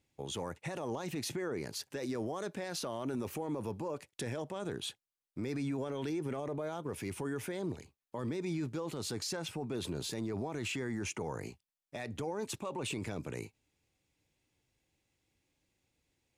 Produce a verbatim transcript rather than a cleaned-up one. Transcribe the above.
or had a life experience that you want to pass on in the form of a book to help others. Maybe you want to leave an autobiography for your family. Or maybe you've built a successful business and you want to share your story. At Dorrance Publishing Company,